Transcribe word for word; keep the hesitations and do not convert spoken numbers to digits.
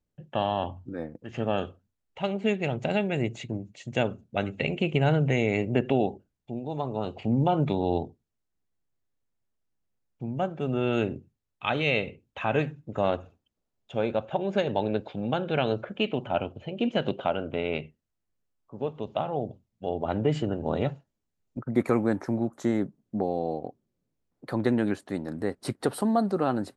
했다. 네. 근데 제가 탕수육이랑 짜장면이 지금 진짜 많이 땡기긴 하는데, 근데 또 궁금한 건 군만두. 군만두는 아예 다르, 그러니까 저희가 평소에 먹는 군만두랑은 크기도 다르고 생김새도 다른데, 그것도 따로 뭐 만드시는 거예요? 그게 결국엔 중국집 뭐 경쟁력일 수도 있는데 직접 손만두를 하는